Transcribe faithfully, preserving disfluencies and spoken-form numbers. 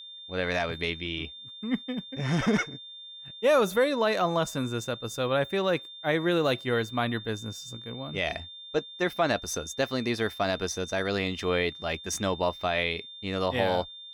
whatever that would may be. Yeah, it was very light on lessons this episode, but I feel like I really like yours. Mind Your Business is a good one. Yeah, but they're fun episodes. Definitely, these are fun episodes. I really enjoyed like the snowball fight. You know, the yeah. whole